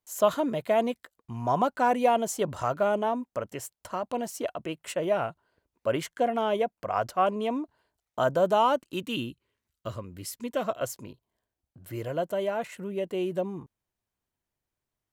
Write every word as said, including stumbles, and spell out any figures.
सः मेक्यानिक् मम कार्यानस्य भागानां प्रतिस्थापनस्य अपेक्षया परिष्करणाय प्राधान्यम् अददात् इति अहं विस्मितः अस्मि। विरलतया श्रूयते इदम्।